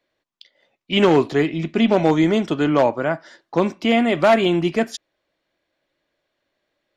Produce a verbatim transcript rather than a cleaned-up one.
Inoltre, il primo movimento dell'opera contiene varie indicazioni